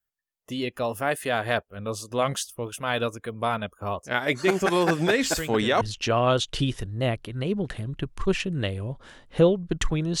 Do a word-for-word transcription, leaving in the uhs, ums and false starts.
die ik al vijf jaar heb. En dat is het langst volgens mij dat ik een baan heb gehad. Ja, ik denk dat dat het meest voor jou... His jaws, teeth and neck enabled him to push a nail held between his